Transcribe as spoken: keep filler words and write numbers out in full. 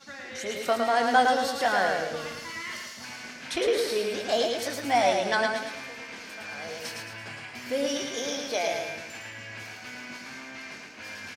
It's from my mother's diary. Tuesday, the eighth of May, nineteen forty-five. V E Day.